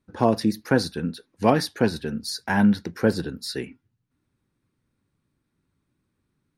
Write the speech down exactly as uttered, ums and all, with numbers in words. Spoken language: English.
the party's president, vice presidents and the presidency.